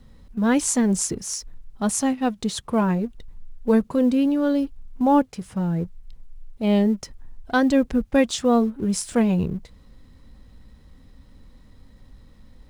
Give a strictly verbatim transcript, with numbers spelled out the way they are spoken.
My senses, as I have described, were continually mortified and under perpetual restraint.